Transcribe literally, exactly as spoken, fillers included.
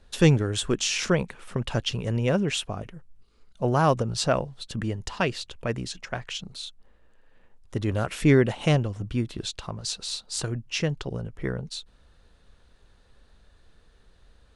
Fingers which shrink from touching any other spider allow themselves to be enticed by these attractions. They do not fear to handle the beauteous Thomisus, so gentle in appearance.